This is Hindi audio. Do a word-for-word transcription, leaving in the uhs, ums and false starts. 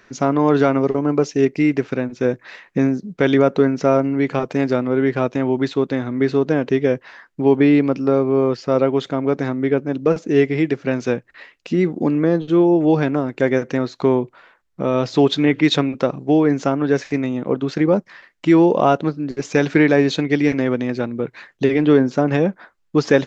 इंसानों और जानवरों में बस एक ही डिफरेंस है। इन पहली बात तो इंसान भी खाते हैं, जानवर भी खाते हैं, वो भी सोते हैं, हम भी सोते हैं, ठीक है। वो भी मतलब सारा कुछ काम करते हैं, हम भी करते हैं, बस एक ही डिफरेंस है कि उनमें जो वो है ना, क्या कहते हैं उसको, अ, सोचने की क्षमता वो इंसानों जैसी नहीं है। और दूसरी बात कि वो आत्म सेल्फ रियलाइजेशन के लिए नहीं बने हैं जानवर, लेकिन जो इंसान है वो सेल्फ